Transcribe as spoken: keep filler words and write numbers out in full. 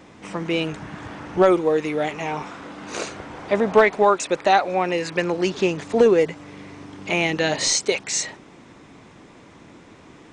from being roadworthy right now. Every brake works, but that one has been leaking fluid and uh, sticks.